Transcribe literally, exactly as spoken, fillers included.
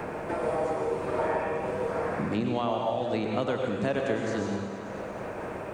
Meanwhile, all the other competitors in